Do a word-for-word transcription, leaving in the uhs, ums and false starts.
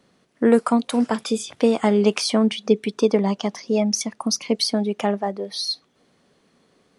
Le canton participait à l'élection du député de la quatrième circonscription du Calvados.